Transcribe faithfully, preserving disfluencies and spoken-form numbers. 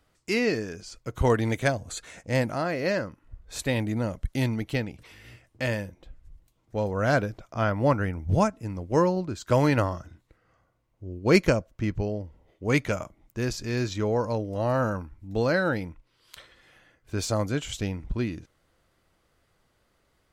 is according to Callus, and I am standing up in McKinney. And while we're at it, I'm wondering what in the world is going on. Wake up, people. Wake up. This is your alarm blaring. If this sounds interesting, please